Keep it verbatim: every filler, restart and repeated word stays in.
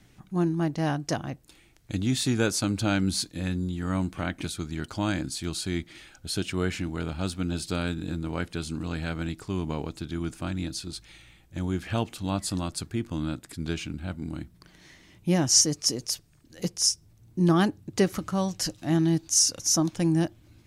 when my dad died. And you see that sometimes in your own practice with your clients. You'll see a situation where the husband has died and the wife doesn't really have any clue about what to do with finances. And we've helped lots and lots of people in that condition, haven't we? Yes, it's it's it's not difficult, and it's something that